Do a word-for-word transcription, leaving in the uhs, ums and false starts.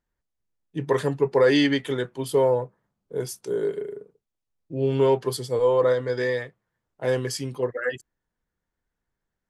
Y por ejemplo, por ahí vi que le puso este, un nuevo procesador A M D, A M cinco Ryzen.